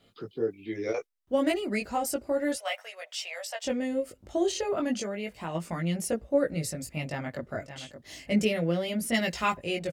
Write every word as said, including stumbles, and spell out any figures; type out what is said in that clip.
prefer to do that. While many recall supporters likely would cheer such a move, polls show a majority of Californians support Newsom's pandemic approach. And Dana Williamson, a top aide to